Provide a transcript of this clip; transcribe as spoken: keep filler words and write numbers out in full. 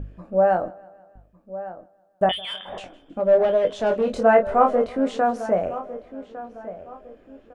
Well, well, thy charge, although whether it shall be to thy profit, who shall say?